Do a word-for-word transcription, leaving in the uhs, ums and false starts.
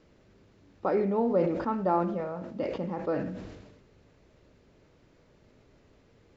but you know when you come down here that can happen